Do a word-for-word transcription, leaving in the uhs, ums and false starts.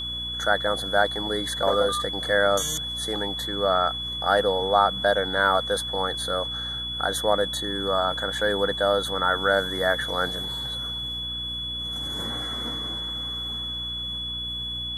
track down some vacuum leaks, got all those taken care of, seeming to uh, idle a lot better now at this point. So I just wanted to uh, kind of show you what it does when I rev the actual engine.